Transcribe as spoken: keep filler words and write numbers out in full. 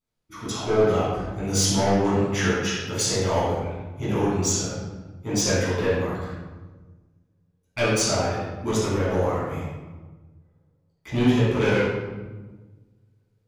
was holed up in the small wooden church of Saint Alban in Odense, in central Denmark. Outside was the rebel army. Knut had put out